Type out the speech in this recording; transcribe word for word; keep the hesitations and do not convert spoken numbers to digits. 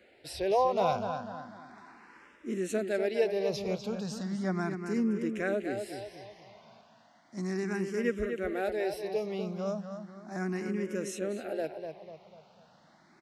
Barcelona y de Santa María de las Virtudes de Villamartín de Cádiz. En el Evangelio proclamado este domingo hay una invitación a la